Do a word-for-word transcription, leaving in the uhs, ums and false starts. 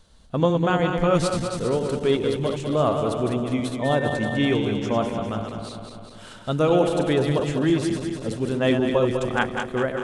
Among a married persons there ought to be as much love as would induce either to yield in trifling matters, and there ought to be as much reason as would enable both to act correctly.